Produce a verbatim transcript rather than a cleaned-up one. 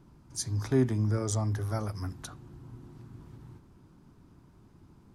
including those on development.